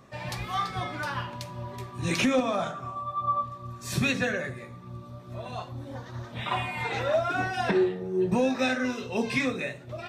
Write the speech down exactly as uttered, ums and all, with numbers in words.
이제今日はスペシャルやけんボーカルお清で